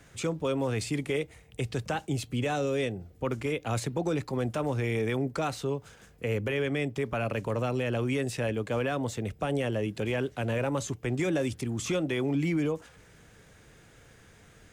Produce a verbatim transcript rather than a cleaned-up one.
Podemos decir que esto está inspirado en, porque hace poco les comentamos de, de un caso, eh, brevemente, para recordarle a la audiencia de lo que hablábamos. En España, la editorial Anagrama suspendió la distribución de un libro